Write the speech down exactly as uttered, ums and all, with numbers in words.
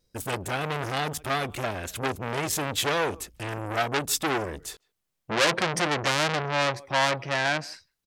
It's the Diamond Hogs Podcast with Mason Choate and Robert Stewart. Welcome to the Diamond Hogs Podcast.